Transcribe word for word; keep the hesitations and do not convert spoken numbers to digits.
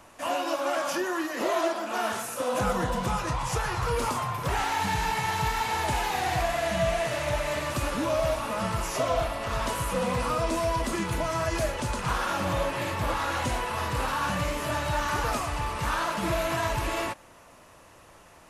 All of Nigeria, hear you tonight. Everybody say hello. Whoa, my soul, my soul. I won't be quiet. I won't be quiet. My body's alive. How can I keep?